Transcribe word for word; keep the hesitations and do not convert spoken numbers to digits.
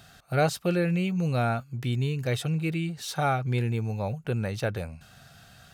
राजफोलेरनि मुङा बिनि गायसनगिरि शाह मीरनि मुङाव दोननाय जादों।